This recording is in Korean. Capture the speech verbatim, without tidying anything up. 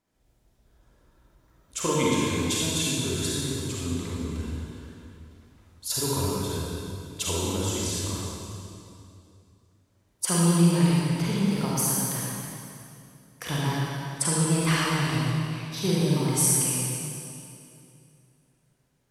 초록이 이제 친한 친구를 생기고 조금 들었는데 새로 가는 곳에 적응할 수 있을까? 정민의 말은 틀린 데가 없었다. 그러나 정민의 다음 말은 희은의 머릿속에